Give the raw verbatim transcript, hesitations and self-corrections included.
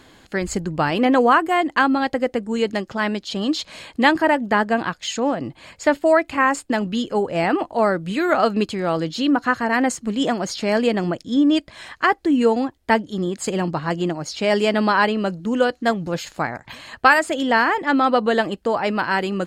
Friends sa Dubai, nanawagan ang mga tagataguyod ng climate change ng karagdagang aksyon. Sa forecast ng B O M or Bureau of Meteorology, makakaranas muli ang Australia ng mainit at tuyong tag-init sa ilang bahagi ng Australia na maaring magdulot ng bushfire. Para sa ilan, ang mga babalang ito ay maaring